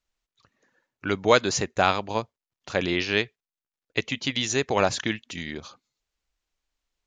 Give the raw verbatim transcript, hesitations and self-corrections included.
Le bois de cet arbre, très léger, est utilisé pour la sculpture.